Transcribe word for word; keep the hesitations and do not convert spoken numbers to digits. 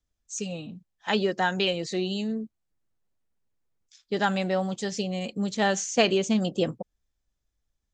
Sí. Ay, yo también, yo soy, yo también veo mucho cine, muchas series en mi tiempo.